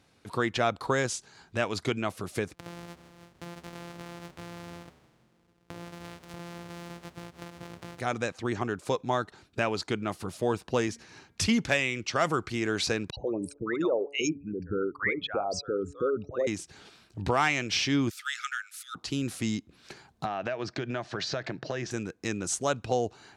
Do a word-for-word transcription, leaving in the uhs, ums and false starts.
Great job, Chris. That was good enough for fifth. Got to that three hundred foot mark. That was good enough for fourth place. T-Pain, Trevor Peterson, pulling three oh eight in the dirt. Great job for third place. Brian Shu, three hundred fourteen feet. Uh, that was good enough for second place in the in the sled pull.